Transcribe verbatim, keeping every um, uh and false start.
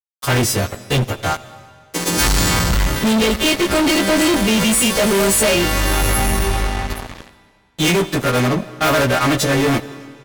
Isaac Tempata. நீங்கள் கேட்டுக்கொண்டிருப்பது BBC Tamil ஓசை. எகிப்து பிரதமரும் அவரது அமைச்சரையும்